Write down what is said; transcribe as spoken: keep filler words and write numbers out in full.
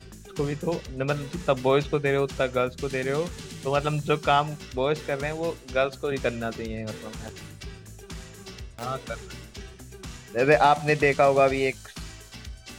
उसको भी तो मतलब जितना बॉयज को दे रहे हो उतना गर्ल्स को दे रहे हो, तो मतलब जो काम बॉयज कर रहे हैं वो गर्ल्स को ही करना चाहिए मतलब। हाँ कर, जैसे आपने देखा होगा अभी एक